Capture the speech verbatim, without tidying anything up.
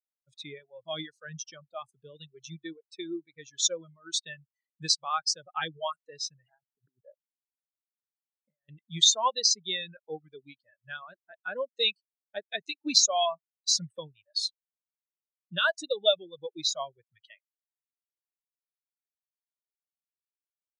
of T A. Well, if all your friends jumped off a building, would you do it too? Because you're so immersed in this box of, I want this and it has to be there. And you saw this again over the weekend. Now, I, I don't think, I, I think we saw some phoniness. Not to the level of what we saw with McCain.